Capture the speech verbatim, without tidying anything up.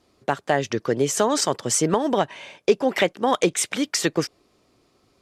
Partage de connaissances entre ses membres et concrètement explique ce qu'au